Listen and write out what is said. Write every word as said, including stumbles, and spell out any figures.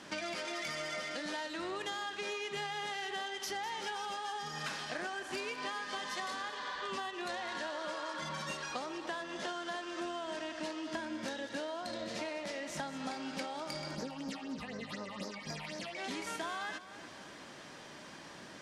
La luna vide dal cielo Rosita baciar Manuelo con tanto languore, con tanto ardore che s'ammantò d'un gelo. Chissà